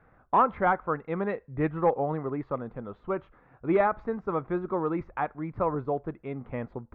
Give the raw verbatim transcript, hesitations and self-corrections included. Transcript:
On track for an imminent digital-only release on Nintendo Switch, the absence of a physical release at retail resulted in canceled